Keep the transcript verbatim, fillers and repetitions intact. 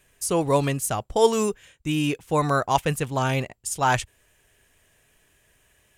So Roman Sao Paulo, the former offensive line slash